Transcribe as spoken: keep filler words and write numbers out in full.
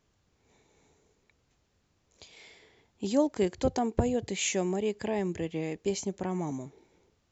елка и кто там поет еще мари краймбрери песня про маму